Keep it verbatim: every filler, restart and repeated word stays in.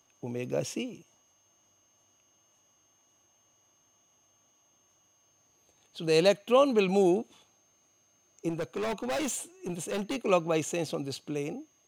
omega C. So the electron will move in the clockwise, in this anti-clockwise sense on this plane,